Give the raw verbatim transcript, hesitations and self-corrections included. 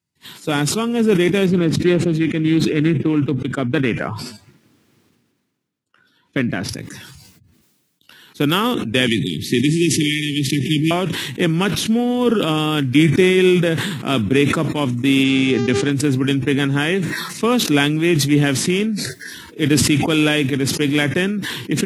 So as long as the data is in H D F S, you can use any tool to pick up the data. Fantastic. So now there we go. See, this is the slide I was talking about, a much more uh, detailed uh, breakup of the differences between Pig and Hive. First, language we have seen. It is S Q L-like, it is Pig Latin. If